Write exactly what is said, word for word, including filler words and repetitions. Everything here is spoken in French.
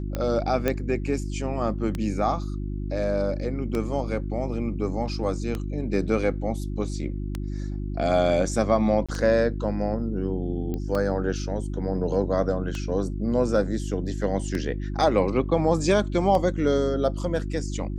euh, avec des questions un peu bizarres euh, et nous devons répondre et nous devons choisir une des deux réponses possibles. Euh, ça va montrer comment nous voyons les choses, comment nous regardons les choses, nos avis sur différents sujets. Alors, je commence directement avec le- la première question.